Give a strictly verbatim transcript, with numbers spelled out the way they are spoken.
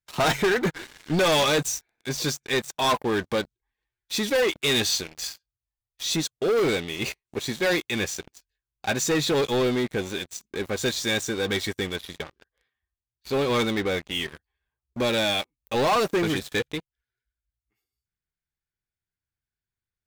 tired. No, it's it's just it's awkward, but she's very innocent. She's older than me, but she's very innocent. I just say she's older than me because it's if I said she's innocent, that makes you think that she's younger. She's only older than me by like a year. But uh, a lot of the things. So she's fifty.